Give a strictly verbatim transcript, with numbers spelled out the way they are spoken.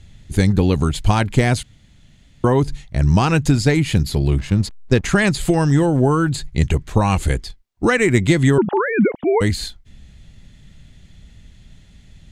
Thing delivers podcast growth and monetization solutions that transform your words into profit. Ready to give your voice